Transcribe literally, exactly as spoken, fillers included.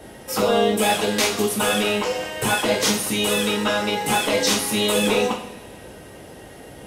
Swing, grab the ankles, mommy. Pop that juicy on me, mommy. Pop that juicy on me.